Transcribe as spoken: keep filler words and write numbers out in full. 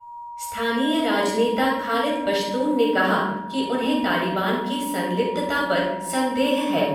स्थानीय राजनेता खालिद पश्तून ने कहा कि उन्हें तालिबान की संलिप्तता पर संदेह है।